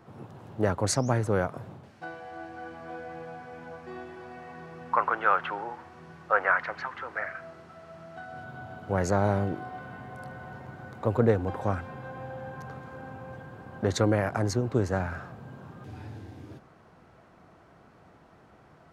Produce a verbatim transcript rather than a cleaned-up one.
Nhà con sắp bay rồi ạ. Con có nhờ chú ở nhà chăm sóc cho mẹ. Ngoài ra con có để một khoản để cho mẹ ăn dưỡng tuổi già.